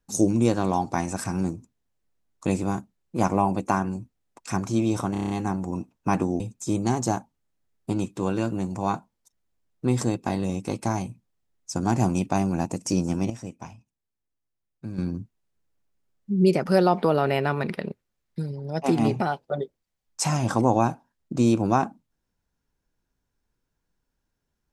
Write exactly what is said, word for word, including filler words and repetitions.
คุ้มที่จะลองไปสักครั้งหนึ่งก็เลยคิดว่าอยากลองไปตามคำที่พี่เขาแนะนำบุญมาดูจีนน่าจะเป็นอีกตัวเลือกหนึ่งเพราะว่าไม่เคยไปเลยใกล้ๆส่วนมากแถวนี้ไปหมดแล้วแต่จีนยังไม่ได้เคยไปอืมมีแต่เพื่อนรอบตัวเราแนะนำเหมือนกันอืมว่าใช่ไหมจีนดีมากตอนนี้ใช่เขาบอกว่าดีผมว่า